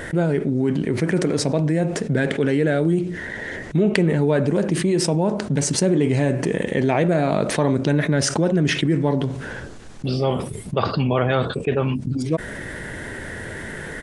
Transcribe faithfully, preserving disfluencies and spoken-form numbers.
وفكره الاصابات ديت بقت قليله قوي. ممكن هو دلوقتي في اصابات بس بسبب الاجهاد، اللعيبه اتفرمت لان احنا سكوادنا مش كبير برضه. بالظبط، ضغط مباريات وكده. بالظبط.